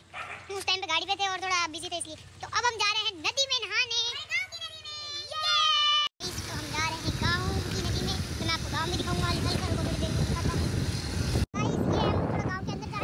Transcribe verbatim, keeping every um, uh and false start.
उस टाइम पे गाड़ी पे थे और थोड़ा बिजी थे इसलिए। तो अब हम जा रहे हैं नदी में नहाने। तो हम जा रहे हैं गाँव की नदी में, तो मैं आपको गाँव में दिखाऊंगा।